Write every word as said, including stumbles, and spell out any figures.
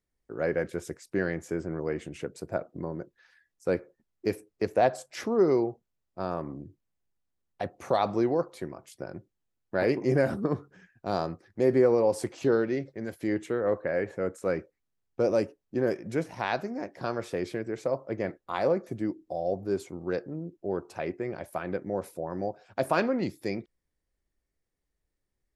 right? At just experiences and relationships at that moment. It's like, if if that's true, um, I probably work too much then, right? You know, um, maybe a little security in the future. Okay, so it's like, but like, you know, just having that conversation with yourself. Again, I like to do all this written or typing. I find it more formal. I find when you think